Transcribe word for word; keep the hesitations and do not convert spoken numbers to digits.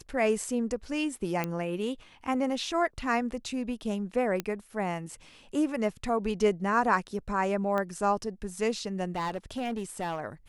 praise seemed to please the young lady, and in a short time the two became very good friends, even if Toby did not occupy a more exalted position than that of candy seller.